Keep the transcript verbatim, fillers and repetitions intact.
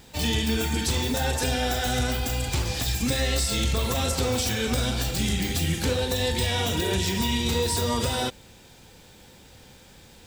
Dès le petit matin, mais si t'embrasses ton chemin, dis-lui que tu connais bien le génie et son vin.